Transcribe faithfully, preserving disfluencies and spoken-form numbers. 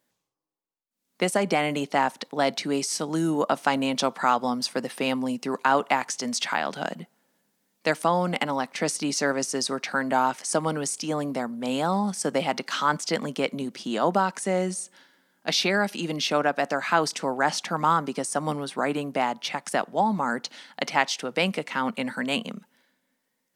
This identity theft led to a slew of financial problems for the family throughout Axton's childhood. Their phone and electricity services were turned off. Someone was stealing their mail, so they had to constantly get new P O boxes. A sheriff even showed up at their house to arrest her mom because someone was writing bad checks at Walmart attached to a bank account in her name.